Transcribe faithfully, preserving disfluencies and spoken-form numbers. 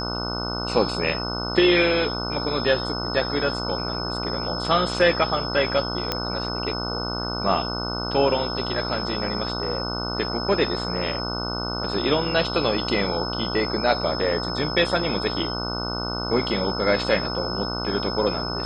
そうですね。っていう、まあ、この略略奪婚なんですけども、賛成か反対かっていう話で結構、まあ、討論的な感じになりまして、で、ここでですね、いろんな人の意見を聞いていく中で、順平さんにもぜひご意見をお伺いしたいなと思っているところなんで